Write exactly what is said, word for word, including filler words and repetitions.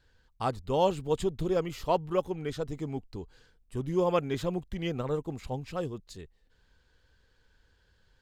আজ দশ বছর ধরে আমি সবরকম নেশা থেকে মুক্ত, যদিও আমার নেশামুক্তি নিয়ে নানারকম সংশয় হচ্ছে।